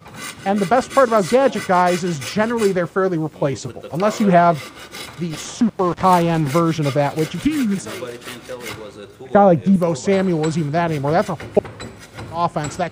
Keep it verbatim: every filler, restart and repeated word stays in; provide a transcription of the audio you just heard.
And the best part about Gadget Guys is generally they're fairly replaceable. Unless you have the super high-end version of that, which you can't even say a guy like Deebo Samuel isn't even that anymore. That's a full offense. That